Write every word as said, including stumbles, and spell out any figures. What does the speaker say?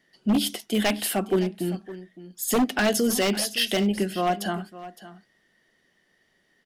nicht direkt verbunden, sind also selbstständige Wörter.